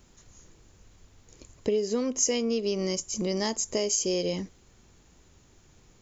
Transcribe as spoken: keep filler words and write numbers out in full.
презумпция невиновности двенадцатая серия